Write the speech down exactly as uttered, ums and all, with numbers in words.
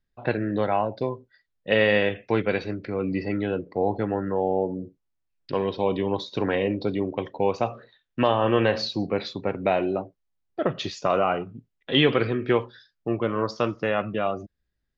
pendorato e poi per esempio il disegno del Pokémon o non lo so, di uno strumento, di un qualcosa, ma non è super super bella. Però ci sta, dai. E io per esempio, comunque nonostante abbia